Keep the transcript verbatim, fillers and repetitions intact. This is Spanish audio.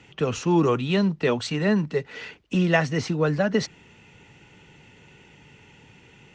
sur, oriente, occidente, y las desigualdades